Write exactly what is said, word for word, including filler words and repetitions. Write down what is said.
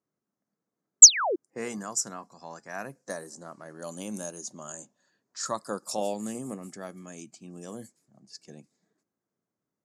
Hey, Nelson, alcoholic addict. That is not my real name. That is my trucker call name when I'm driving my eighteen-wheeler. I'm just kidding.